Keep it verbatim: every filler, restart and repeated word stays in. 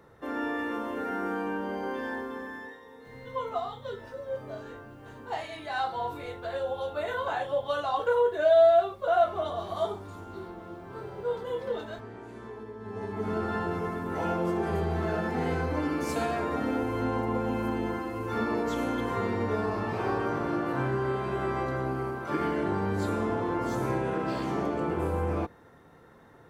เขาร้องทั้งคืนเลยให้ยามอร์ฟีนไปเขาก็ไม่หายเขาก็ร้องเท่าเดิมเพื่อหมอน้องนั่นหนูจะ